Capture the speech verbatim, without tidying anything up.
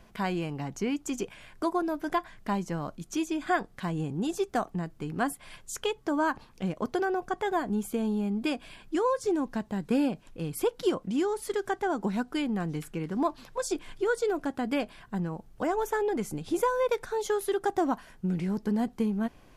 開演がじゅういちじ、午後の部が会場いちじはん、開演にじとなっています。チケットは、えー、大人の方がにせんえんで、幼児の方で、えー、席を利用する方はごひゃくえんなんですけれども、もし幼児の方であの親御さんのですね膝上で鑑賞する方は無料となっています。